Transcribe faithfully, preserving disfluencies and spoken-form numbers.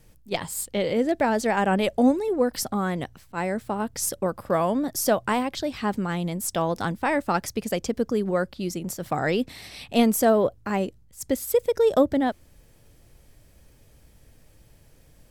Yes, it is a browser add-on. It only works on Firefox or Chrome. So I actually have mine installed on Firefox because I typically work using Safari. And so I specifically open up